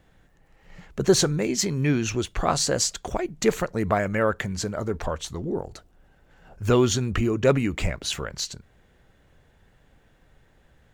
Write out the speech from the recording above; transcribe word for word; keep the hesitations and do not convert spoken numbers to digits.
But this amazing news was processed quite differently by Americans in other parts of the world. Those in P O W camps, for instance.